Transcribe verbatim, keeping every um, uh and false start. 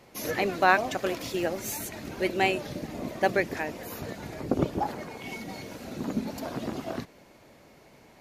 I'm back, Chocolate Hills, with my Dabber Cats.